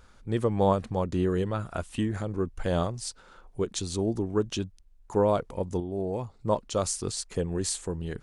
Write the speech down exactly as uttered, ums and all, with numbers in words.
Never mind, my dear Emma, a few hundred pounds, which is all the rigid gripe of the law, not justice, can wrest from you.